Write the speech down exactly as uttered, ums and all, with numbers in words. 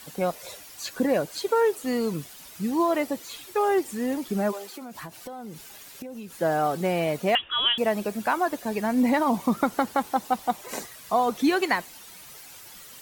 같아요. 그래요. 칠월쯤, 유월에서 칠월쯤 김할곤이 시험을 봤던 기억이 있어요. 네, 대학이라니까 좀 까마득하긴 한데요. 어, 기억이 나.